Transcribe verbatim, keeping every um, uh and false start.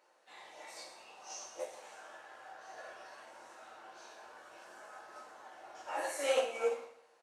I see you.